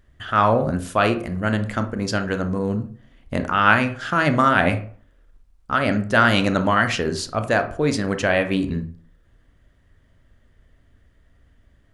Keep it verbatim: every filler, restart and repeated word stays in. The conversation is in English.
howl and fight and run in companies under the moon. And I, hi my, I am dying in the marshes of that poison which I have eaten.